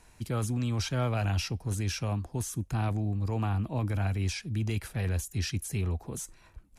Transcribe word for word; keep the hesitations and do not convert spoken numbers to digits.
az uniós elvárásokhoz és a hosszú távú román agrár- és vidékfejlesztési célokhoz.